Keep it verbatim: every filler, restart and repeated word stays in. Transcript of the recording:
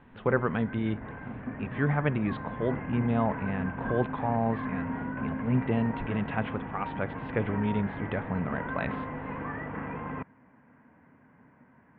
whatever it might be. If you're having to use cold email and cold calls and you know, LinkedIn to get in touch with prospects to schedule meetings, you're definitely in the right place.